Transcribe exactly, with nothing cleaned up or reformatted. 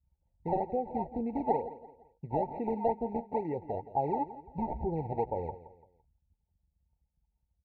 এনে গেছটো নিদিব গেছ চিলিণ্ডাৰটো লিক কৰি আছে আৰু বিস্ফোৰণ হ'ব পাৰে